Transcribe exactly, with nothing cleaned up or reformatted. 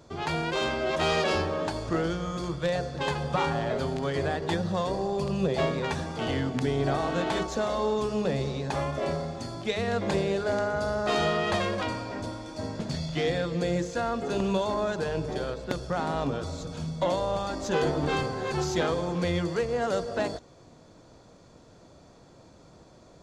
Prove it by the way that you hold me. You mean all that you told me. Give me love. Give me something more than just a promise or two. Show me real affection.